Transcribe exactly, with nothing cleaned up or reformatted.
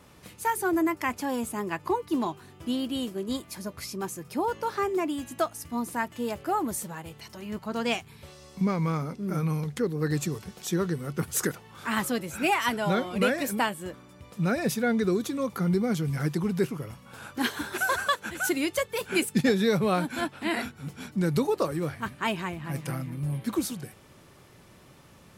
さあそんな中、チョエイさんが今季も B リーグに所属します京都ハンナリーズとスポンサー契約を結ばれたということで、まあまあ、うん、あの京都だけ違うで滋賀県もやってますけど、あそうですね、あのレックスターズなんや知らんけどうちの管理マンションに入ってくれてるからそれ言っちゃっていいんですか？いや違う、まあ、どことは言わへん。はいはいはいはい、はい、びっくりするで。